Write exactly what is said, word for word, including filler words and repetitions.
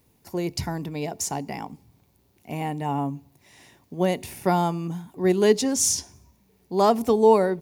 turned me upside down. And um, went from religious, loved the Lord,